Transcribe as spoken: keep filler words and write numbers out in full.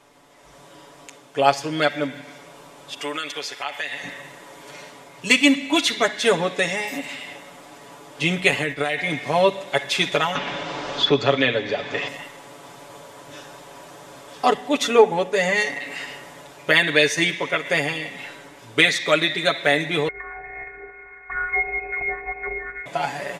classroom में अपने students को सिखाते हैं, लेकिन कुछ बच्चे होते हैं जिनके हैंडराइटिंग बहुत अच्छी तरह सुधरने लग जाते हैं, और कुछ लोग होते हैं पेन वैसे ही पकड़ते हैं, बेस्ट क्वालिटी का पेन भी होता है,